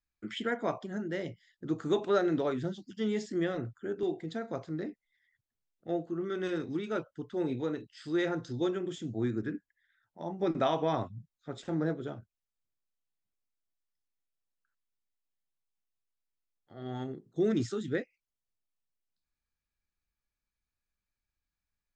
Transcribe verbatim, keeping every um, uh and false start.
필요할 것 같긴 한데, 그래도 그것보다는 너가 유산소 꾸준히 했으면 그래도 괜찮을 것 같은데? 어, 그러면은 우리가 보통 이번에 주에 한 두 번 정도씩 모이거든? 어, 한번 나와봐. 같이 한번 해보자. 어, 공은 있어, 집에?